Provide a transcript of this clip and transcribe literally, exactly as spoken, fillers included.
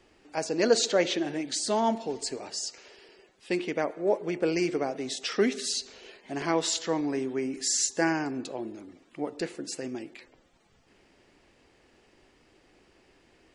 as an illustration, an example to us, thinking about what we believe about these truths and how strongly we stand on them, what difference they make.